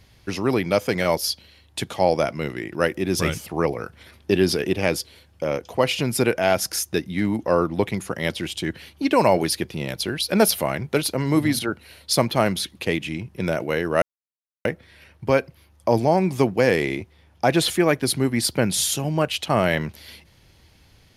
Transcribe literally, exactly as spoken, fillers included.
There's really nothing else to call that movie, right? It is right. a thriller. It is. A, it has uh, questions that it asks that you are looking for answers to. You don't always get the answers, and that's fine. There's uh, movies are sometimes cagey in that way, right? Right. But along the way, I just feel like this movie spends so much time